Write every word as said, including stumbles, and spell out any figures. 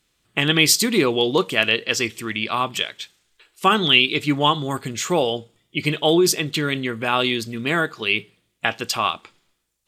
Anime Studio will look at it as a three D object. Finally, if you want more control, you can always enter in your values numerically at the top.